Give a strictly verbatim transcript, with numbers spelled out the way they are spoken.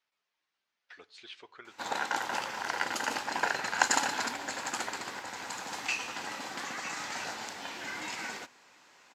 Plötzlich verkündet sie